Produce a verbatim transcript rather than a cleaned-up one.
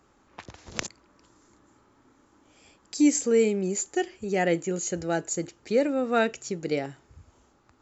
кислое мистер я родился двадцать первого октября